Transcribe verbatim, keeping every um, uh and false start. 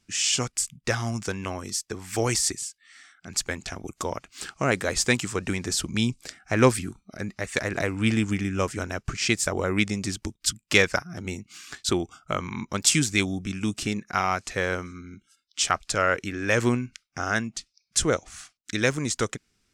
shut down the noise, the voices, and spend time with God. All right, guys, thank you for doing this with me. I love you, and I I really really love you, and I appreciate that we're reading this book together. I mean, so um on Tuesday we'll be looking at um chapter eleven and twelve. eleven is talking